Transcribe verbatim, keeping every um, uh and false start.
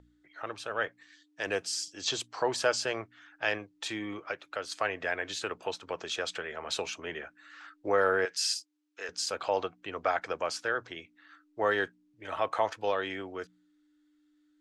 You're one hundred percent right. And it's it's just processing. And to, because it's funny, Dan, I just did a post about this yesterday on my social media, where it's, it's, I called it, you know, back of the bus therapy, where you're, you know, how comfortable are you with